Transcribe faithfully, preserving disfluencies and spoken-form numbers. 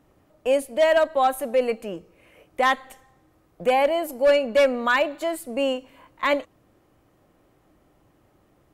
Is there a possibility that there is going, there might just be an